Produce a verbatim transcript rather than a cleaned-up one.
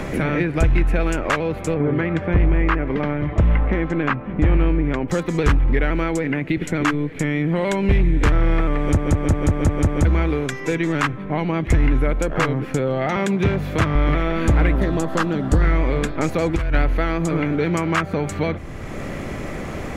Time. It's like you telling old stories. Remain the same, ain't never lying. Came from them, you don't know me, I don't press the button. Get out of my way, now keep it coming. You can't hold me down. Like my little steady running, all my pain is out there public. I feel I'm just fine. I done came up from the ground up. I'm so glad I found her. They my mind so fucked.